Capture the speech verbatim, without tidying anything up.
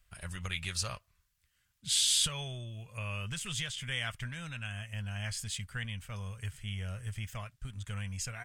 everybody gives up. So uh, this was yesterday afternoon, and I and I asked this Ukrainian fellow if he uh, if he thought Putin's going, and he said, I,